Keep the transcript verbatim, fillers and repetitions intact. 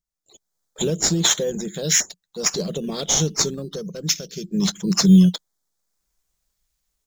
Plötzlich stellen sie fest, dass die automatische Zündung der Bremsraketen nicht funktioniert.